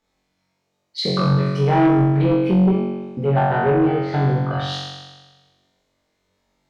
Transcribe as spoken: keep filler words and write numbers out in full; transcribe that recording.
Se convertirá en un príncipe de la Academia de San Lucas.